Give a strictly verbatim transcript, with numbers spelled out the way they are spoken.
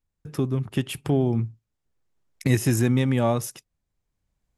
tudo, porque, tipo, esses M M Os que